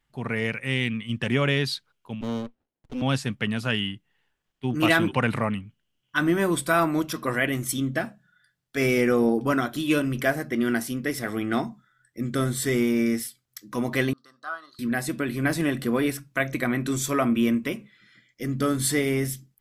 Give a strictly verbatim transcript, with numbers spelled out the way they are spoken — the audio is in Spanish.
correr en interiores? ¿Cómo, cómo desempeñas ahí tu Mira, pasión por el running? a mí me gustaba mucho correr en cinta, pero bueno, aquí yo en mi casa tenía una cinta y se arruinó. Entonces, como que le intentaba en el gimnasio, pero el gimnasio en el que voy es prácticamente un solo ambiente. Entonces,